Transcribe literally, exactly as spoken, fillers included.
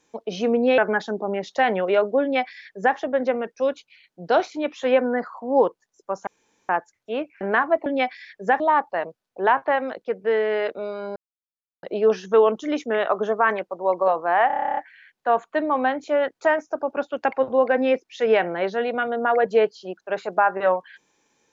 zimniej w naszym pomieszczeniu i ogólnie zawsze będziemy czuć dość nieprzyjemny chłód z posadzki, nawet nie za latem. Latem, kiedy już wyłączyliśmy ogrzewanie podłogowe, to w tym momencie często po prostu ta podłoga nie jest przyjemna. Jeżeli mamy małe dzieci, które się bawią